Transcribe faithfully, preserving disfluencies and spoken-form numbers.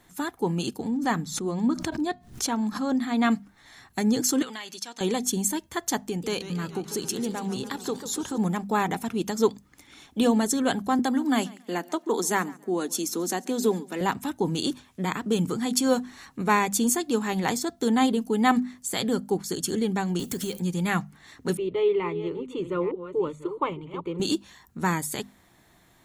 phát của Mỹ cũng giảm xuống mức thấp nhất trong hơn hai năm. À, những số liệu này thì cho thấy là chính sách thắt chặt tiền tệ mà Cục Dự trữ Liên bang Mỹ áp dụng suốt hơn một năm qua đã phát huy tác dụng. Điều mà dư luận quan tâm lúc này là tốc độ giảm của chỉ số giá tiêu dùng và lạm phát của Mỹ đã bền vững hay chưa, và chính sách điều hành lãi suất từ nay đến cuối năm sẽ được Cục Dự trữ Liên bang Mỹ thực hiện như thế nào. Bởi vì đây là những chỉ dấu của sức khỏe nền kinh tế Mỹ và sẽ